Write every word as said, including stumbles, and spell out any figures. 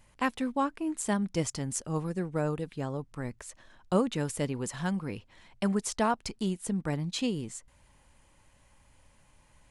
After walking some distance over the road of yellow bricks, Ojo said he was hungry and would stop to eat some bread and cheese.